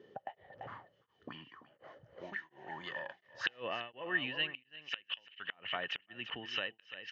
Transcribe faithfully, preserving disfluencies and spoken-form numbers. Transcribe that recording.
Yeah. So uh, what we're using is a site called Forgotify. It's a really cool site. The site's